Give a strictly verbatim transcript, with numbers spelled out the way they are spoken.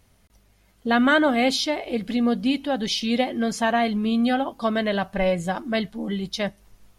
La mano esce e il primo dito ad uscire non sarà il mignolo come nella presa, ma il pollice.